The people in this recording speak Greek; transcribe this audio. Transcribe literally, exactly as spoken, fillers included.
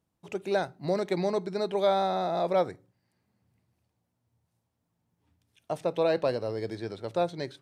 οκτώ κιλά. Μόνο και μόνο επειδή δεν έτρωγα βράδυ. Αυτά τώρα είπα για, τα, για τις δίαιτες και αυτά. Συνέχισε.